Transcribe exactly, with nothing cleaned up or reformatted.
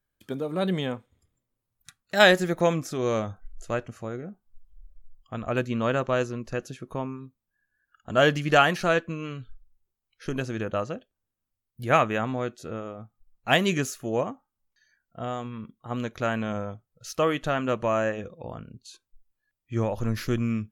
Ich bin der Wladimir. Ja, herzlich willkommen zur zweiten Folge. An alle, die neu dabei sind, herzlich willkommen. An alle, die wieder einschalten, schön, dass ihr wieder da seid. Ja, wir haben heute äh, einiges vor. Ähm, haben eine kleine Storytime dabei und ja, auch einen schönen